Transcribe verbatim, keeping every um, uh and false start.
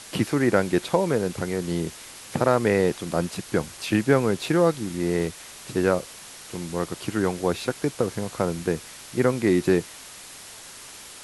기술이란 게 처음에는 당연히 사람의 좀 난치병, 질병을 치료하기 위해 제작 좀 뭐랄까 기술 연구가 시작됐다고 생각하는데 이런 게 이제